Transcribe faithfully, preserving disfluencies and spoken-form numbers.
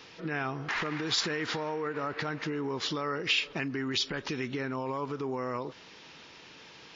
Now, from this day forward, our country will flourish and be respected again all over the world.